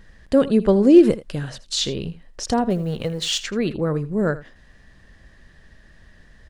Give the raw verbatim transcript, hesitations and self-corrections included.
"Don't you believe it?" gasped she, stopping me in the street where we were.